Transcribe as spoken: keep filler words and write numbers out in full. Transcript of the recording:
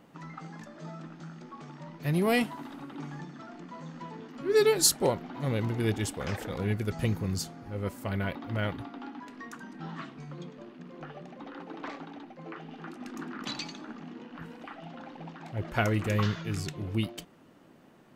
Anyway? Maybe they don't spawn. Oh, maybe they do spawn infinitely. Maybe the pink ones have a finite amount. My parry game is weak.